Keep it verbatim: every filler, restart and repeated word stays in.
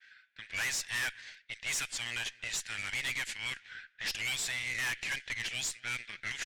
Dann weiß er, in dieser Zone ist eine Lawinengefahr, die Straße könnte geschlossen werden,